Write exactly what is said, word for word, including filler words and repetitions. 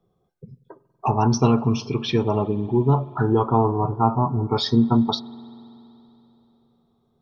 Abans de la construcció de l'avinguda, el lloc albergava un recinte amb pessetes.